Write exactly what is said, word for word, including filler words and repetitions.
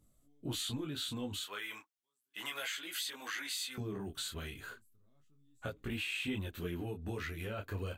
уснули сном своим, и не нашли все мужи силы рук своих. От прещения Твоего, Боже Иакова,